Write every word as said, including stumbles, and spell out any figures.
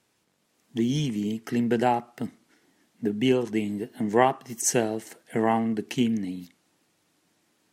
The ivy climbed up the building and wrapped itself around the chimney.